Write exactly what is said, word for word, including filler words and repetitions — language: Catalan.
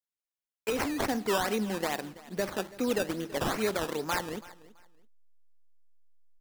És un santuari modern, de factura d'imitació del romànic,